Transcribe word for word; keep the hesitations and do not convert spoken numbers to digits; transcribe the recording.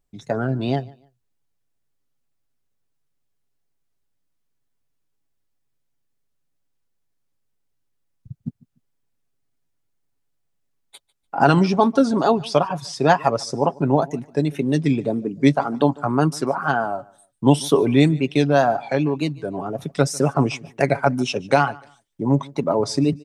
الثمانية. انا مش بنتظم قوي بصراحة في السباحة، بس بروح من وقت للتاني في النادي اللي جنب البيت، عندهم حمام سباحة نص اولمبي كده حلو جدا. وعلى فكرة السباحة مش محتاجة حد يشجعك، دي ممكن تبقى وسيلة